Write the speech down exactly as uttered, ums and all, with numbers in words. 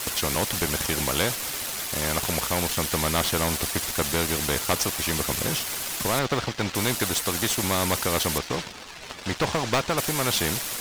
שונות במחיר מלא. אנחנו מכרנו שם את המנה שלנו, את הפיקטיקת ברגר ב-אחת עשרה תשעים וחמש. כמובן אני נותן לכם את הנתונים כדי שתרגישו מה, מה קרה שם בסוף. מתוך ארבעת אלפים אנשים,